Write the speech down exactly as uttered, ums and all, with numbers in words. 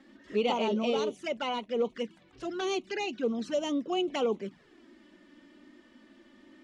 Mira, para el, no el, darse, para que los que son más estrechos no se dan cuenta lo que